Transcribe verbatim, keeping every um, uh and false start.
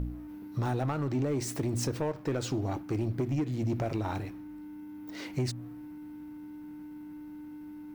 Ma la mano di lei strinse forte la sua per impedirgli di parlare. E